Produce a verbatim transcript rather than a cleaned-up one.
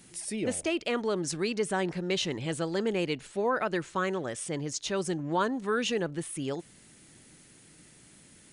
seal. The State Emblems Redesign Commission has eliminated four other finalists and has chosen one version of the seal.